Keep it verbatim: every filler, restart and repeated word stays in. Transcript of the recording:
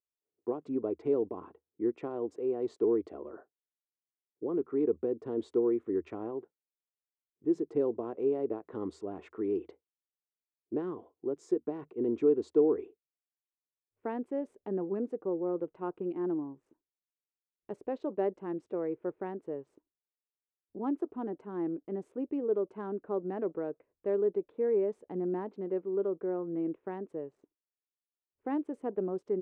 Brought to you by Talebot, your child's A I storyteller. Want to create a bedtime story for your child? Visit talebot A I dot com slash create. Now, let's sit back and enjoy the story. Francis and the Whimsical World of Talking Animals. A special bedtime story for Francis. Once upon a time, in a sleepy little town called Meadowbrook, there lived a curious and imaginative little girl named Frances. Frances had the most